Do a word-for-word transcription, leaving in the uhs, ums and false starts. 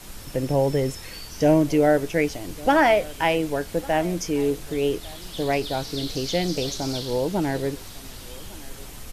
been told is don't do arbitration. But I worked with them to create the right documentation based on the rules on arbitration.